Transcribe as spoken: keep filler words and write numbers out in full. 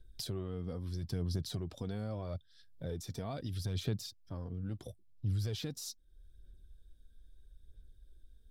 solo, vous êtes vous êtes solopreneur, euh, et cetera. Ils vous achètent, enfin le pro, ils vous achètent